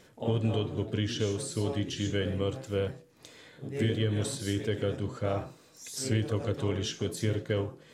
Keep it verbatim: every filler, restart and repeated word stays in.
odnud, bo prišiel súdiť živé i mŕtve. Vierujeme Svätého Ducha, Svätokatolícku cirkev,